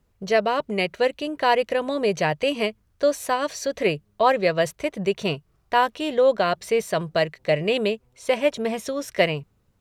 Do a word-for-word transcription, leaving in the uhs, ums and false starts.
जब आप नेटवर्किंग कार्यक्रमों में जाते हैं तो साफ सुथरे और व्यवस्थित दिखें ताकि लोग आपसे संपर्क करने में सहज महसूस करें।